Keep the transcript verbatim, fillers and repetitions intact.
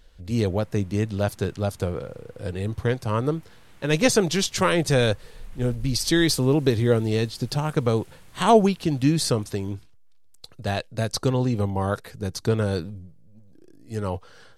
idea what they did left a, left a, an imprint on them. And I guess I'm just trying to, you know, be serious a little bit here on the edge to talk about how we can do something that that's going to leave a mark, that's going to, you know,